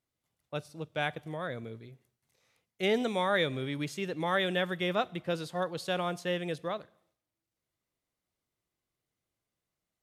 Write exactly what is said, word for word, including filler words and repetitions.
Let's look back at the Mario movie. In the Mario movie, we see that Mario never gave up because his heart was set on saving his brother.